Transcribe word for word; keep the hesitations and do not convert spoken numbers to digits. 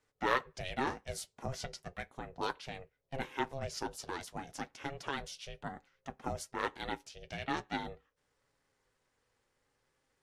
That data is posted to the Bitcoin blockchain in a heavily subsidized way. It's like ten times cheaper to post that N F T data than